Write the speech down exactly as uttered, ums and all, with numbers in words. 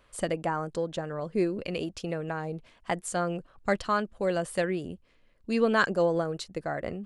said a gallant old general who, in eighteen oh nine, had sung Partons pour la Syrie, "We will not go alone to the garden.